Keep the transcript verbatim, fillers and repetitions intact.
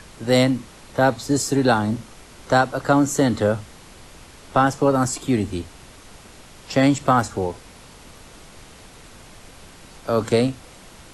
Then tap this three line, tap Account Center, Passport and Security. Change password. Okay.